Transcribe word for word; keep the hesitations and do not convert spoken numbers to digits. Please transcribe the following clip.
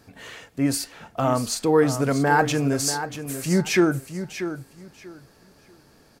These um, stories um, that imagine stories that this imagine future, future, future.